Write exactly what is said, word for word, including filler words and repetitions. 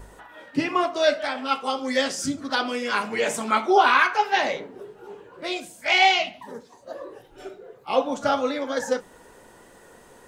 Quem mandou ele terminar com a mulher às cinco da manhã? As mulheres são magoadas, velho. Bem feito. Aí o Gustavo Lima vai ser...